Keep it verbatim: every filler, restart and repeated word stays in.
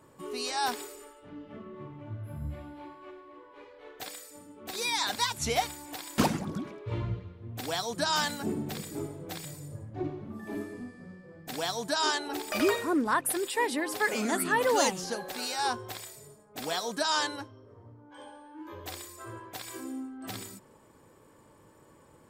Thea? Yeah, that's it! Well done! Well done! You unlocked some treasures for Very Anna's hideaway. Good, Sophia! Well done!